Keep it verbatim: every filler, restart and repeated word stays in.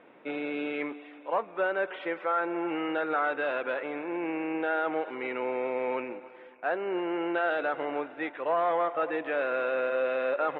ربنا اكشف عنا العذاب إنا مؤمنون أنى لهم الذكرى وقد جاءهم